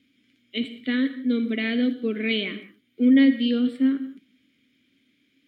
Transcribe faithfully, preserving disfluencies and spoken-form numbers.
Está nombrado por Rea, una diosa